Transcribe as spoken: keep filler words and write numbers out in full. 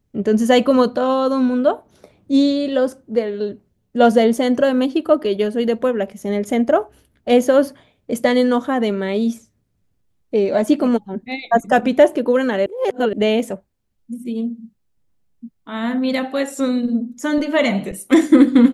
Entonces, hay como todo un mundo. Y los del, los del centro de México, que yo soy de Puebla, que es en el centro, esos están en hoja de maíz, eh, así como las Ok. capitas que cubren arepa, de eso. Sí. Ah, mira, pues son, son diferentes.